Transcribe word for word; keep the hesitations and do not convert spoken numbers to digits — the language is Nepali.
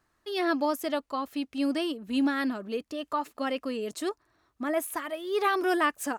यहाँ बसेर कफी पिउँदै विमानहरूले टेक अफ गरेको हेर्छु, मलाई साह्रै राम्रो लाग्छ।